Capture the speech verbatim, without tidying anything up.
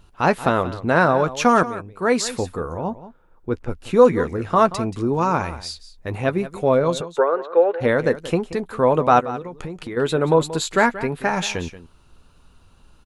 I found now a charming, graceful girl with peculiarly haunting blue eyes and heavy coils of bronze gold hair that kinked and curled about her little pink ears in a most distracting fashion.